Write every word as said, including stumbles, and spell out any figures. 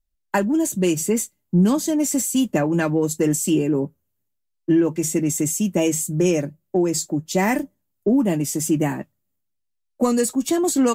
Algunas veces no se necesita una voz del cielo. Lo que se necesita es ver o escuchar una necesidad. Cuando escuchamos lo